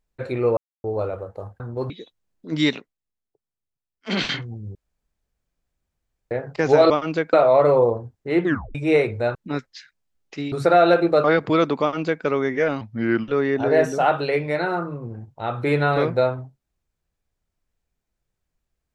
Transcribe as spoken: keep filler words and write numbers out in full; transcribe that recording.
Kilo वो वाला बताओ। वो ये लो। कैसा दुकान चेक और ये भी ठीक है एकदम। अच्छा ठीक। दूसरा वाला भी बता। पूरा दुकान चेक करोगे क्या? ये लो ये लो अरे ये लो। सब लेंगे ना हम, आप भी ना तो एकदम।